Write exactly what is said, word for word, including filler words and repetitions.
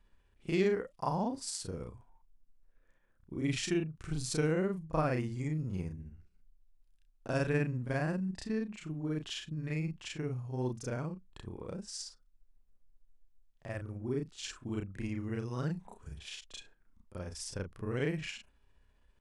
Here also we should preserve by union an advantage which nature holds out to us, and which would be relinquished by separation.